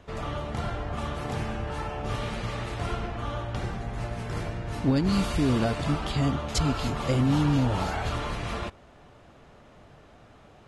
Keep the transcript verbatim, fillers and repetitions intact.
When you feel like you can't take it anymore,